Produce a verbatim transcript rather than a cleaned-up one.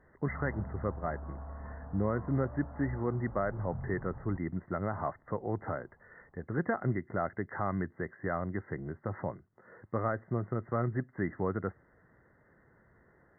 und Schrecken zu verbreiten. neunzehnhundertsiebzig wurden die beiden Haupttäter zu lebenslanger Haft verurteilt. Der dritte Angeklagte kam mit sechs Jahren Gefängnis davon. Bereits neunzehnhundertzweiundsiebzig wollte das